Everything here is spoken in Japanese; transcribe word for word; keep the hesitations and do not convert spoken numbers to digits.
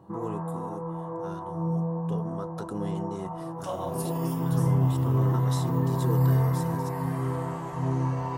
暴力あのと全く無縁で、あのその人のなんか心理状態をさ